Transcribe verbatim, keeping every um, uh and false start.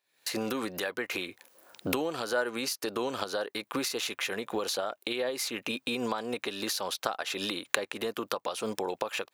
सिंधू विद्यापीठ ही दोन हजार वीस ते दोन हजार एकवीस या शैक्षणिक वर्सा ए आय सी टी ईन मान्य केल्ली संस्था आशिल्ली काय कितें तूं तपासून पळोवपाक शकता?